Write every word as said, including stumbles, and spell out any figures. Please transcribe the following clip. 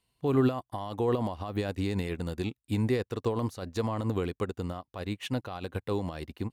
പോലുള്ള ആഗോള മഹാവ്യാധിയെ നേരിടുന്നതിൽ ഇന്ത്യ എത്രത്തോളം സജ്ജമാണെന്ന് വെളിപ്പെടുത്തുന്ന പരീക്ഷണ കാലഘട്ടവുമായിരിക്കും